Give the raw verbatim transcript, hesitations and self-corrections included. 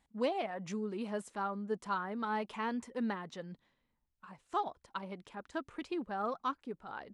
Where Julie has found the time, I can't imagine. I thought I had kept her pretty well occupied.